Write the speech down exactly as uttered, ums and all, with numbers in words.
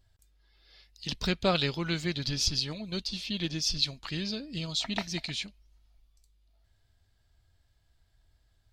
Il prépare les relevés de décision, notifie les décisions prises et en suit l'exécution.